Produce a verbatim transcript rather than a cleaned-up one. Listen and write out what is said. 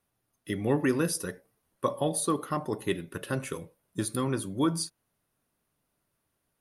A more realistic, but also complicated potential is known as Wood's